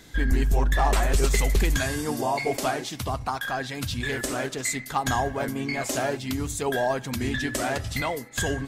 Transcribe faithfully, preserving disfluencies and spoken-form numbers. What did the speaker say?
e me fortalece. Eu sou que nem o Abofete, tu ataca a gente reflete. Esse canal é minha sede e o seu ódio me diverte. Não sou